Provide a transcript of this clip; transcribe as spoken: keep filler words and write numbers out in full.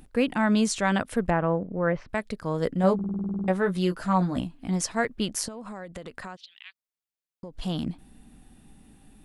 Great armies drawn up for battle were a spectacle that no one ever viewed calmly, and his heart beat so hard that it caused him actual pain.